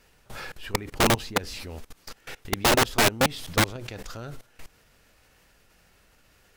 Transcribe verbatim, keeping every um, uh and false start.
sur les prononciations. Eh bien, Nostradamus, dans un quatrain,